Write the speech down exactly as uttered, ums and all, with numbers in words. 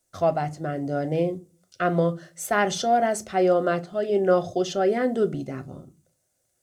خوابتمندانه اما سرشار از پیامدهای ناخوشایند و بیدوام.